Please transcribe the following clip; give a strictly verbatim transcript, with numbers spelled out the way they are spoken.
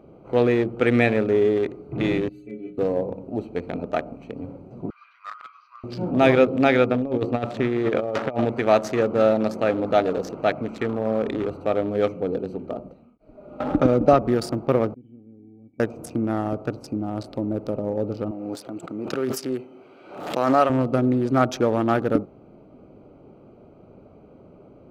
Коли primenili i do uspjeha na takmičenju. Nagrada, nagrada mnogo znači kao motivacija da nastavimo dalje, da se takmičimo i ostvarujemo još bolje rezultate. Da, bio sam prvak u atletici na trci na sto metara održano u Sremskoj Mitrovici. Pa naravno da mi znači ova nagrada